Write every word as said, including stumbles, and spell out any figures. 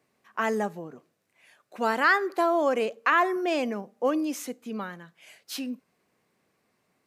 al lavoro. quaranta ore almeno ogni settimana.